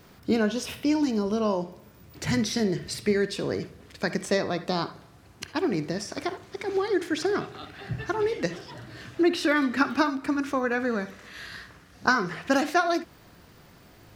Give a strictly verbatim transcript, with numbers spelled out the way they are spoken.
you know, just feeling a little tension spiritually, if I could say it like that. I don't need this. I got, like I'm wired for sound. I don't need this. Make sure I'm, com- I'm coming forward everywhere. Um, but I felt like